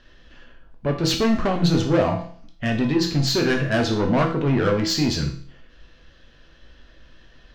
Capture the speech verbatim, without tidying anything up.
But the spring promises well, and it is considered as a remarkably early season.